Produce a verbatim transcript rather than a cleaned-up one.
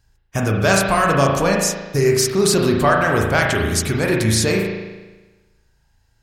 And the best part about Quince, they exclusively partner with factories committed to safe